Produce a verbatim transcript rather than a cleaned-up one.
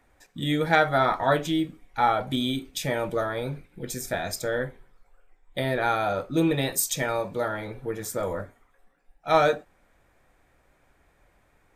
You have uh, R G B channel blurring, which is faster, and uh, luminance channel blurring, which is slower. Uh,